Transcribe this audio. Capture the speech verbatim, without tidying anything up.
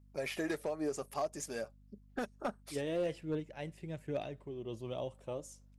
Weil stell dir vor, wie das auf Partys wäre. Ja, ja, ja, ich überlege, ein Finger für Alkohol oder so wäre auch krass.